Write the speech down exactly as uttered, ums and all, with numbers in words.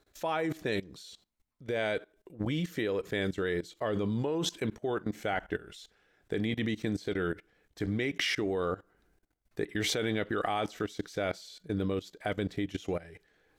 five things that we feel at FansRaise are the most important factors that need to be considered to make sure that you're setting up your odds for success in the most advantageous way.